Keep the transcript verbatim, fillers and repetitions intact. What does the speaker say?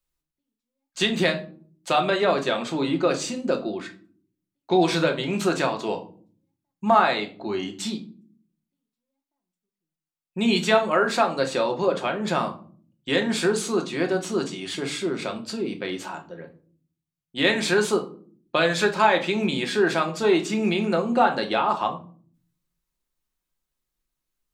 今天咱们要讲述一个新的故事，故事的名字叫做卖鬼记。逆江而上的小破船上，严十四觉得自己是世上最悲惨的人。严十四本是太平米市上最精明能干的牙行，